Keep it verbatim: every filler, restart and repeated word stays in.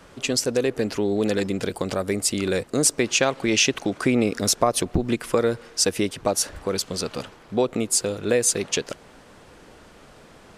cinci sute de lei pentru unele dintre contravențiile, în special cu ieșit cu câinii în spațiu public fără să fie echipați corespunzător. Botniță, lesă, et cetera.